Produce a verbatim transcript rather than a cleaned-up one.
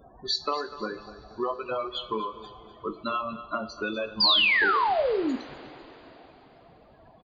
Historically, Robideau's Fort was known as the Lead Mine Fort.